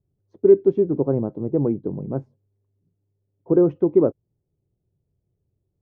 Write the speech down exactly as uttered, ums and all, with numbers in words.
スプレッドシートとかにまとめてもいいと思います。これをしておけば